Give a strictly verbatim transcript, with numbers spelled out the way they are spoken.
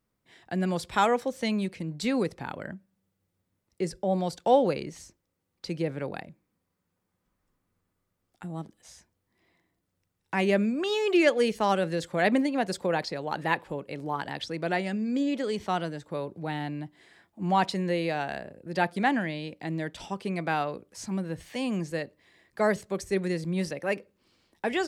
And the most powerful thing you can do with power is almost always to give it away. I love this. I immediately thought of this quote. I've been thinking about this quote actually a lot, that quote a lot actually, but I immediately thought of this quote when I'm watching the uh, the documentary and they're talking about some of the things that Garth Brooks did with his music. Like, I've just